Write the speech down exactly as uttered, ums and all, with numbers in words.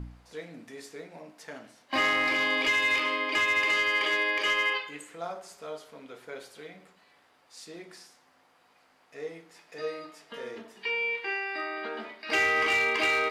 string, D string on tenth. E flat starts from the first string, six, eight, eight, eight.